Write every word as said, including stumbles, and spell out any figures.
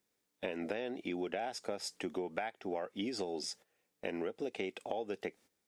And then he would ask us to go back to our easels and replicate all the te-